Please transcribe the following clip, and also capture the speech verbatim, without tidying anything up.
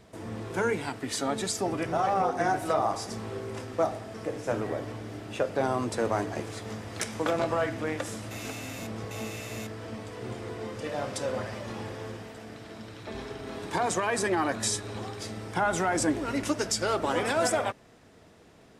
Very happy, sir. I just thought it might ah, not be... at last. Well, get this out of the way. Shut down turbine eight. Pull down number eight, please. Get down turbine eight. Power's rising, Alex. Power's rising. Well, he put the turbine in. How's that?